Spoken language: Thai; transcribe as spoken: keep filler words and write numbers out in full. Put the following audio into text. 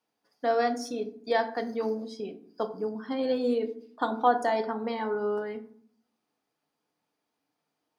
แล้วแว่นฉีดยากันยุง ฉีดตบยุงให้ทั้งพ่อใจทั้งแมวเลย